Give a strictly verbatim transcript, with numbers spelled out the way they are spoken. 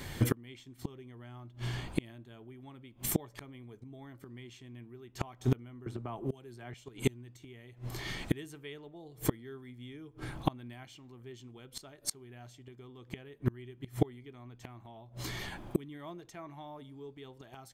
information floating around, and uh, we want to be forthcoming with more information and really talk to the members about what is actually in the T A. It is available for your review on the National Division website, so we'd ask you to go look at it and read it before you get on the town hall. When you're on the town hall, you will be able to ask